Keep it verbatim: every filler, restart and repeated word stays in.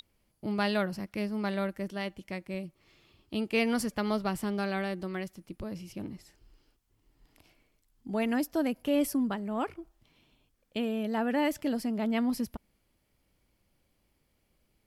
un valor, o sea, qué es un valor, qué es la ética, qué, en qué nos estamos basando a la hora de tomar este tipo de decisiones. Bueno, esto de qué es un valor, eh, la verdad es que los engañamos esp-